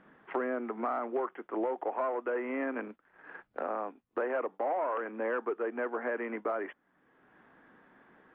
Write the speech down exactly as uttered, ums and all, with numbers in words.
friend of mine worked at the local Holiday Inn, and uh, they had a bar in there, but they never had anybody